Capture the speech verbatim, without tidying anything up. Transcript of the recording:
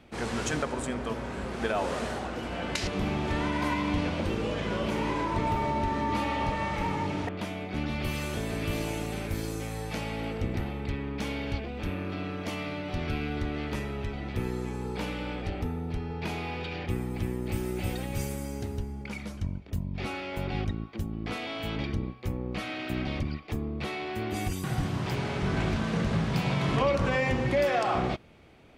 Casi el ochenta por ciento de la obra. ¡Orden queda!